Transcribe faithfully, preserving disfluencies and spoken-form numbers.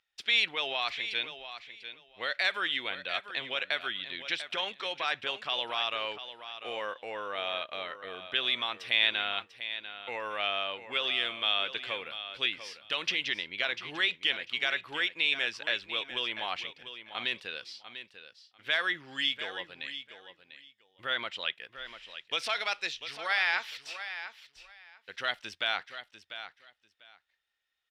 Speed, Will Washington. Speed, Will Washington. Wherever you end Wherever up and whatever you do, just don't go by Bill Colorado or or, uh, or or Billy Montana or uh, William uh, Dakota. Please don't change your name. You got a great gimmick. You got a great name as as Will, William Washington. I'm into this. I'm into this. Very regal of a name. Very much like it. Very much like it. Let's talk about this draft. The draft is back. Draft is back. Draft is back.